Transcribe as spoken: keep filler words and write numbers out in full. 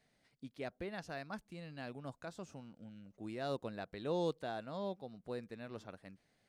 y que apenas además tienen en algunos casos un, un cuidado con la pelota, ¿no? Como pueden tener los argentinos.